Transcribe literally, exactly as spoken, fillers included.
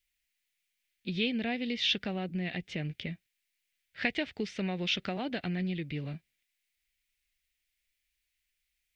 Ей нравились шоколадные оттенки, хотя вкус самого шоколада она не любила.